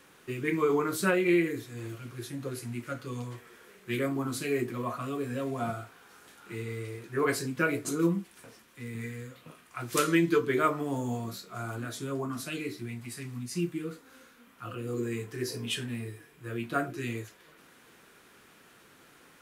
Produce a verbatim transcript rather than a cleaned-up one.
Eh, vengo de Buenos Aires, eh, represento al sindicato de Gran Buenos Aires de Trabajadores de Agua, eh, de Obras Sanitarias, perdón. Eh, actualmente operamos a la ciudad de Buenos Aires y veintiséis municipios, alrededor de trece millones de habitantes